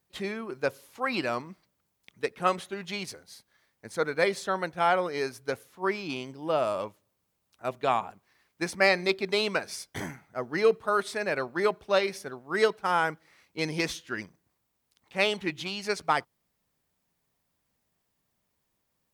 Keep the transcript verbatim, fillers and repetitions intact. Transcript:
to the freedom that comes through Jesus. And so today's sermon title is The Freeing Love of God. This man Nicodemus, a real person at a real place at a real time in history, came to Jesus by